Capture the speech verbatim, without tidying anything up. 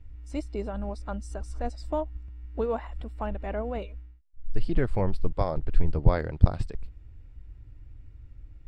This design was unsuccessful. We will have to find a better way. The heater forms the bond between the wire and plastic.